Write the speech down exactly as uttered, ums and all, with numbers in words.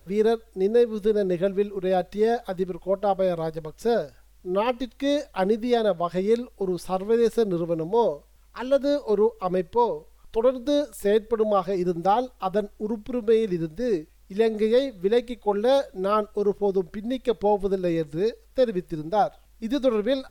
வீரர் நினைவு தின நிகழ்வில் உரையாற்றிய அதிபர் கோட்டாபய ராஜபக்ச நாட்டிற்கு அநீதியான வகையில் ஒரு சர்வதேச நிறுவனமோ அல்லது ஒரு அமைப்போ தொடர்ந்து செயற்படுமாக இருந்தால் அதன் உறுப்புரிமையில் இருந்து இலங்கையை விலக்கிக் கொள்ள நான் ஒருபோதும் பின்னிக்கப் போவதில்லை என்று தெரிவித்திருந்தார். இது தொடர்பில்